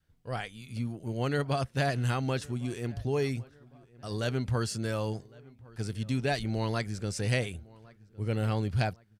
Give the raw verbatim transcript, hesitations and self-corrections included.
Right. You, you wonder about that, and how much will you employ eleven personnel? Because if you do that, you're more likely going to say, hey, we're going to only have